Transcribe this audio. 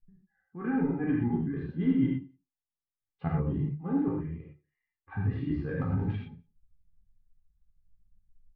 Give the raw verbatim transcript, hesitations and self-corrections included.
우리는 온전히 죽기 위해서 이 작업이 먼저 우리에게 반드시 있어야 하는 것입니다.